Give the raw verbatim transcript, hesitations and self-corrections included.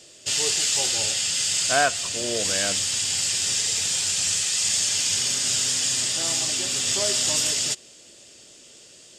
That's cool, man. Now when I get the stripes on this.